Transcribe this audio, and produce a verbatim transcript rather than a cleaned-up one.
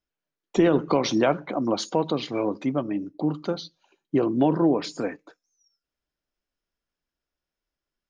Té el cos llarg amb les potes relativament curtes i el morro estret.